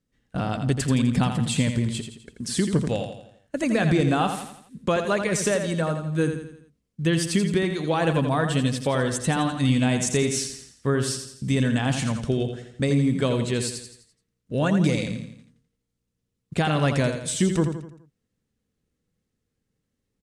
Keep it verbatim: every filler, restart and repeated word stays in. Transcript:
uh, between conference championship and Super Bowl. I think that'd be enough. But like I said, you know, the there's too big, wide of a margin as far as talent in the United States versus the international pool. Maybe you go just one game, kind of like a Super